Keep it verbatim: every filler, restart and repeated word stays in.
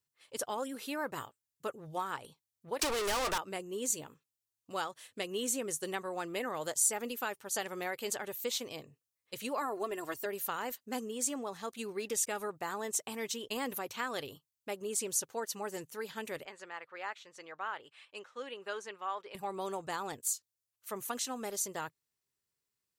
It's all you hear about. But why? What do we know about magnesium? Well, magnesium is the number one mineral that seventy-five percent of Americans are deficient in. If you are a woman over thirty-five, magnesium will help you rediscover balance, energy, and vitality. Magnesium supports more than three hundred enzymatic reactions in your body, including those involved in hormonal balance. From Functional Medicine Doc.